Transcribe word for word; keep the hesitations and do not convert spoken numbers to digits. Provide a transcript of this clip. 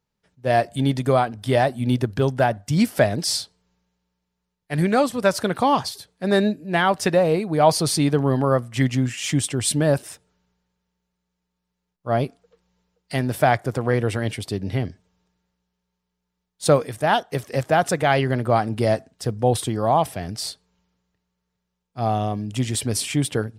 that you need to go out and get. You need to build that defense. And who knows what that's going to cost. And then now today, we also see the rumor of Juju Schuster-Smith, right? And the fact that the Raiders are interested in him. So if that if if that's a guy you're going to go out and get to bolster your offense, um, Juju Smith-Schuster,